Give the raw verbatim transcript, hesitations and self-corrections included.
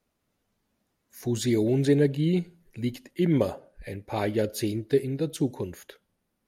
Fusionsenergie liegt immer ein paar Jahrzehnte in der Zukunft.